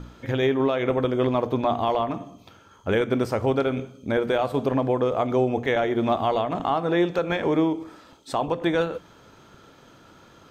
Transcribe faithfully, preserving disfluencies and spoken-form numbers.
മേഖലയിലുള്ള ഇടപെടലുകൾ നടത്തുന്ന ആളാണ്. അദ്ദേഹത്തിൻ്റെ സഹോദരൻ നേരത്തെ ആസൂത്രണ ബോർഡ് അംഗവുമൊക്കെ ആയിരുന്ന ആളാണ്. ആ നിലയിൽ തന്നെ ഒരു സാമ്പത്തിക